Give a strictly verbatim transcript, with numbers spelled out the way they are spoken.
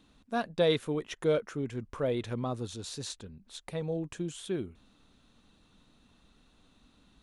That day for which Gertrude had prayed her mother's assistance came all too soon.